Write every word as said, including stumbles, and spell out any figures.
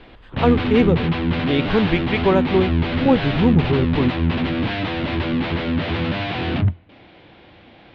আৰু সেইবাবে এইখন বিক্ৰী কৰাক লৈ মই দুধুৰ মুধৰত পৰিছোঁ।